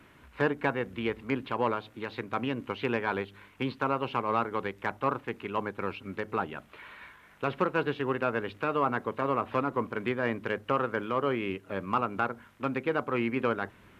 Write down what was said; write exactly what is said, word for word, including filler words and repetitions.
Cerca de diez mil chabolas y asentamientos ilegales instalados a lo largo de catorce kilómetros de playa. Las fuerzas de seguridad del Estado han acotado la zona comprendida entre Torre del Loro y eh, Malandar, donde queda prohibido el acceso.